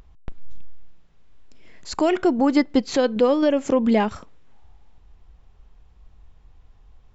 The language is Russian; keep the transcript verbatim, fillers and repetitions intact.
сколько будет пятьсот долларов в рублях